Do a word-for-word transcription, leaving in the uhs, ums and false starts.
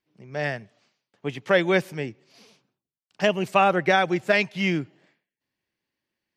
Amen. Would you pray with me? Heavenly Father, God, we thank you